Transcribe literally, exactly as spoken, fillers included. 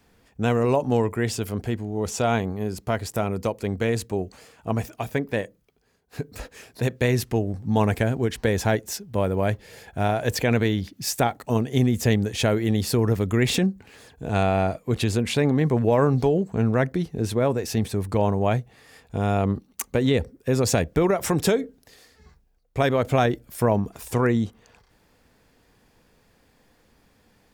And they were a lot more aggressive, and people were saying, is Pakistan adopting Bazball? I mean, I think that that Bazball moniker, which Baz hates, by the way, uh, it's going to be stuck on any team that show any sort of aggression, uh, which is interesting. Remember Warren Ball in rugby as well? That seems to have gone away. Um, but yeah, as I say, build up from two, play-by-play from three.